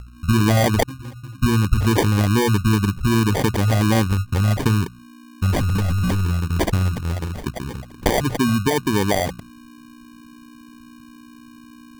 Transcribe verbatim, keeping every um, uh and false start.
be allowed to be in a position that I'm in to be able to create at such a high level, and I think that's what I'm doing out of this time, a lot of the situations. Obviously, you go through a lot.